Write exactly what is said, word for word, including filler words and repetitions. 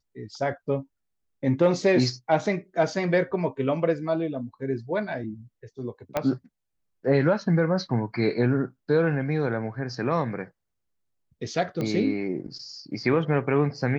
Exacto. Entonces y, hacen, hacen ver como que el hombre es malo y la mujer es buena, y esto es lo que pasa. Eh, lo hacen ver más como que el peor enemigo de la mujer es el hombre. Exacto, y, sí. Y si vos me lo preguntas a mí,